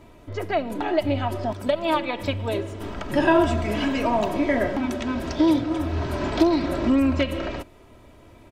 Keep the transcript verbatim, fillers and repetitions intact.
Chicken. Let me have some. Let me have your chick whiz. Girl, you can have it all here. Mm-hmm. Mm-hmm. Mm-hmm.